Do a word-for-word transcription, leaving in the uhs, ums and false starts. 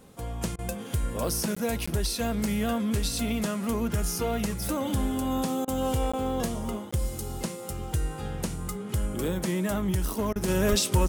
قاصدک بشم میام بشینم رو دستای تو، ببینم یه خورده عشق با